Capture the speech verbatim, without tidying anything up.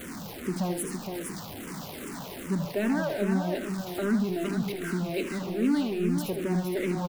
Because, because the better of an argument you can create really means the better you're able